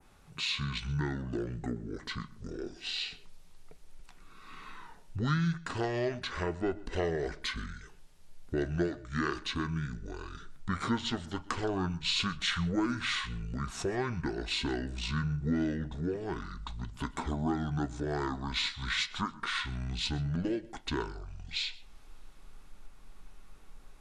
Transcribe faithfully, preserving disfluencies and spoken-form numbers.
is no longer what it was. We can't have a party, well, not yet anyway, because of the current situation we find ourselves in worldwide with the coronavirus restrictions and lockdowns.